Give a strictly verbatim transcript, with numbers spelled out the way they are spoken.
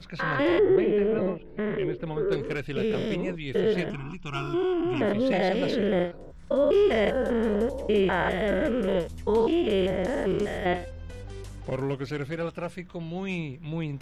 que se mantienen veinte grados en este momento en Jerez y la Campiña, diecisiete en el litoral, dieciséis en la sierra. Por lo que se refiere al tráfico, muy, muy